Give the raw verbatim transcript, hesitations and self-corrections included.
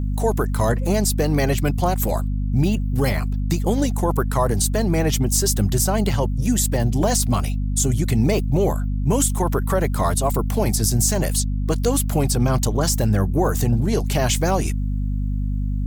corporate card, and spend management platform. Meet Ramp, the only corporate card and spend management system designed to help you spend less money so you can make more. Most corporate credit cards offer points as incentives, but those points amount to less than their worth in real cash value.